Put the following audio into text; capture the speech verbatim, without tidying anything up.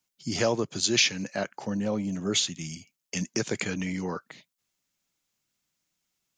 He held a position at Cornell University in Ithaca, New York.